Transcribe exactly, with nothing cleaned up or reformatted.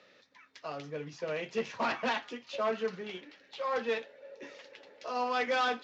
Oh, it's gonna be so hectic. Climactic. Charge your beat. Charge it. Oh my god.